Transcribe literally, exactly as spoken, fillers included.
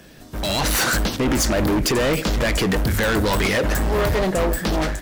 off. Maybe it's my mood today. That could very well be it. We're gonna go more